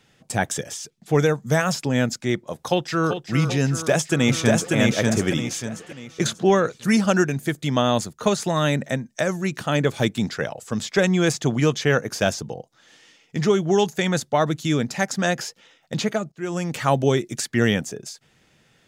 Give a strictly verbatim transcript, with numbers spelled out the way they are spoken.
Texas, for their vast landscape of culture, culture regions, culture, destinations, destinations, and activities. Destinations. Explore three hundred fifty miles of coastline and every kind of hiking trail, from strenuous to wheelchair accessible. Enjoy world-famous barbecue and Tex-Mex, and check out thrilling cowboy experiences.